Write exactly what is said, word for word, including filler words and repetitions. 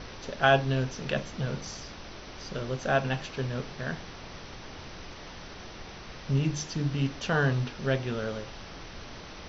to add notes and get notes. So let's add an extra note here. Needs to be turned regularly.